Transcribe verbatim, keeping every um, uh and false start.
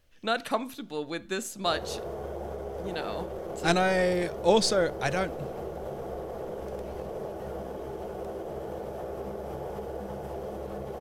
not comfortable with this much, you know. And I also, I don't...